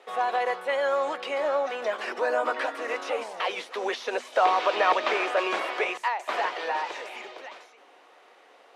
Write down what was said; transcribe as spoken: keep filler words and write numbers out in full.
If I write it down, will kill me now. Well, I'ma cut to the chase. I used to wish on a star, but nowadays I need space. Satellite.